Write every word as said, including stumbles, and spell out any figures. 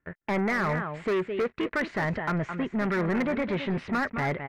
And now, save fifty percent on the Sleep Number limited edition smart bed